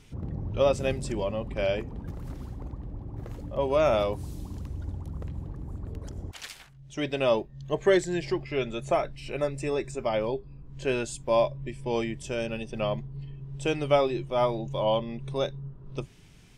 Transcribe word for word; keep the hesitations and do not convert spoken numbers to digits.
Oh, that's an empty one, okay. Oh, wow. Let's read the note. Operating instructions. Attach an empty elixir vial to the spot before you turn anything on. Turn the valve on, collect the